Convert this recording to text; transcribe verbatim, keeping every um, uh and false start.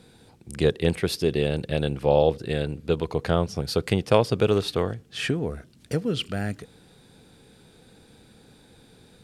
get interested in and involved in biblical counseling. So can you tell us a bit of the story? Sure. It was back